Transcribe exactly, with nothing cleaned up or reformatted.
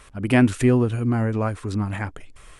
I began to feel that her married life was not happy.